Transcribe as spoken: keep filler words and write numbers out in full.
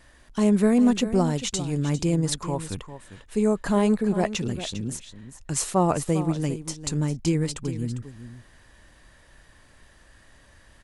I am very much obliged to you, my dear Miss Crawford, for your kind congratulations, as far as they relate to my dearest William.